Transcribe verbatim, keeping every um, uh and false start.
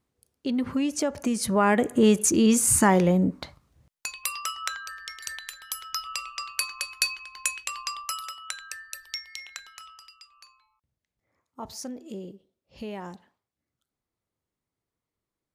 In which of these words H is silent? Option A, hair.